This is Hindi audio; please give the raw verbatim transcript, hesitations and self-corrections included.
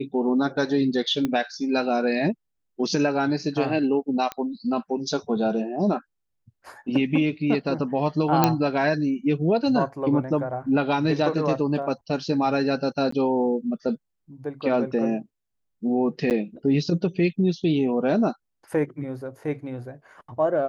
कि कोरोना का जो इंजेक्शन वैक्सीन लगा रहे हैं, उसे लगाने से जो है हाँ लोग नापुन नापुंसक हो जा रहे हैं, है ना। ये भी एक ये था, तो बहुत लोगों ने हाँ, लगाया नहीं, ये हुआ था ना बहुत कि लोगों ने मतलब करा। लगाने बिल्कुल जाते थे हुआ तो उन्हें था। पत्थर से मारा जाता था, जो मतलब बिल्कुल क्या बोलते बिल्कुल। हैं वो थे। तो ये सब तो फेक न्यूज पे ये हो रहा है ना। फेक न्यूज़ है, फेक न्यूज़ है। और